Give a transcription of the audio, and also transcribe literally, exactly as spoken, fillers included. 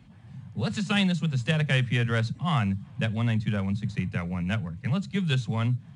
Let's assign this with a static I P address on that one ninety-two dot one sixty-eight dot one network. And let's give this one